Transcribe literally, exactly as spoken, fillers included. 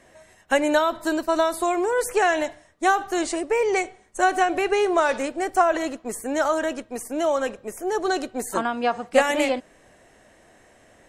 Hani ne yaptığını falan sormuyoruz ki yani. Yaptığın şey belli. Zaten bebeğim var deyip ne tarlaya gitmişsin, ne ahıra gitmişsin, ne ona gitmişsin, ne buna gitmişsin. Anam yapıp yani